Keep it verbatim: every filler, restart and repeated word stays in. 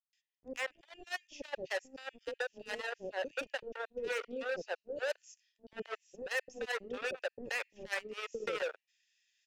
An online shop has come under fire for inappropriate use of words on its website during the Black Friday sale.